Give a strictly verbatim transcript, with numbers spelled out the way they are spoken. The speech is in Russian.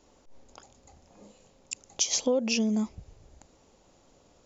число джина